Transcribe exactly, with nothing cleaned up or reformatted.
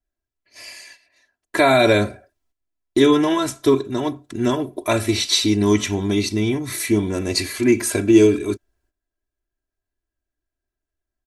Cara, eu não, asto- não, não assisti no último mês nenhum filme na Netflix, sabia? Eu, eu-